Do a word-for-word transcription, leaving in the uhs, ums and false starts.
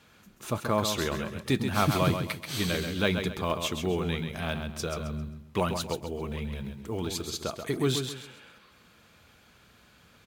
fuckassery on it. It didn't have like, you know, lane departure warning and um, blind spot warning and all this other stuff. It was